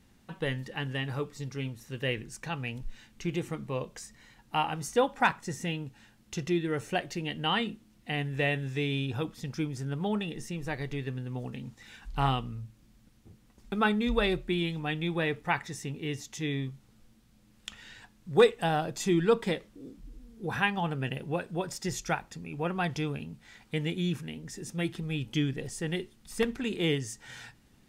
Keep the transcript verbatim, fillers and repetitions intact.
happened and then Hopes and Dreams for the Day That's Coming, two different books. Uh, I'm still practicing to do the reflecting at night and then the Hopes and Dreams in the morning. It seems like I do them in the morning. Um, and my new way of being, my new way of practicing is to wait, uh, to look at, well, hang on a minute, what what's distracting me? What am I doing in the evenings? It's making me do this. And it simply is